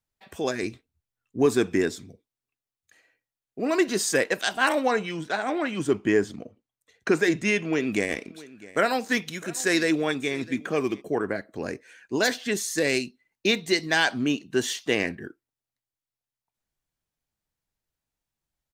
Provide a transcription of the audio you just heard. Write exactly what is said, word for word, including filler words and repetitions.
play was abysmal. Well, let me just say, if, if I don't want to use, I don't want to use abysmal because they did win games, win games, but I don't think you could say they won games because of the quarterback play. Let's just say it did not meet the standard.